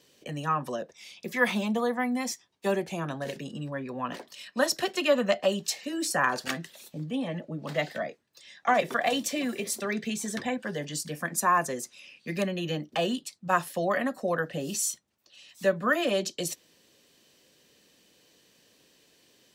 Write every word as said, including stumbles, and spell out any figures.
in the envelope. If you're hand delivering this, go to town and let it be anywhere you want it. Let's put together the A two size one, and then we will decorate. All right, for A two, it's three pieces of paper. They're just different sizes. You're going to need an eight by four and a quarter piece. The bridge is